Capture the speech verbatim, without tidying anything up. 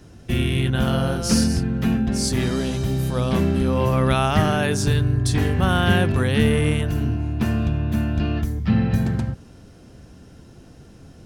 Venus, searing from your eyes into my brain.